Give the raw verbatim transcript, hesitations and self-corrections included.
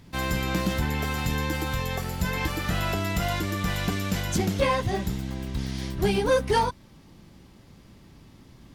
Together we will go.